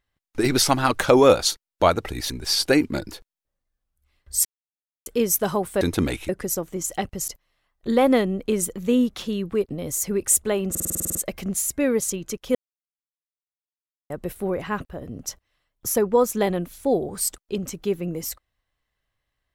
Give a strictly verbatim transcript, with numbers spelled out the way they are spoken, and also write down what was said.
that he was somehow coerced by the police in this statement. So is the whole fo- into making focus of this episode. Lennon is the key witness who explains a conspiracy to kill before it happened. So was Lennon forced into giving this?